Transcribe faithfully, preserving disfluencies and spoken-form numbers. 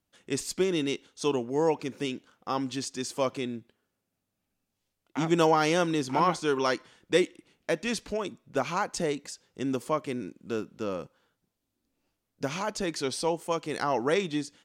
It's spinning it so the world can think I'm just this fucking, even I, though I am this monster. I'm, like they, at this point, the hot takes in the fucking, the, the, the hot takes are so fucking outrageous